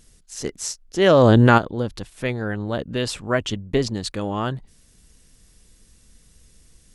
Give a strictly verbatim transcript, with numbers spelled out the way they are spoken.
sit still and not lift a finger and let this wretched business go on.